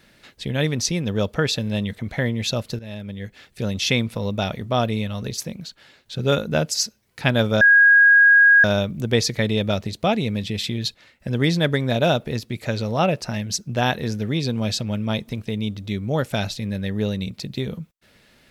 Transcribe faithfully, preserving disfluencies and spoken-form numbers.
So you're not even seeing the real person, then you're comparing yourself to them and you're feeling shameful about your body and all these things. So the, that's kind of a, uh, the basic idea about these body image issues. And the reason I bring that up is because a lot of times that is the reason why someone might think they need to do more fasting than they really need to do.